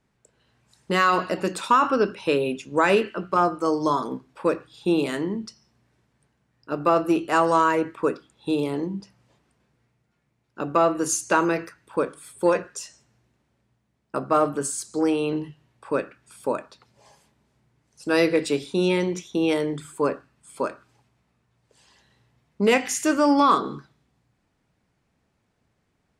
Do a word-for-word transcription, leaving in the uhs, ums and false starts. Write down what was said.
Now, at the top of the page, right above the lung, put hand. Above the L I, put hand. Above the stomach, put foot. Above the spleen, put foot. So now you've got your hand, hand, foot, foot. Next to the lung,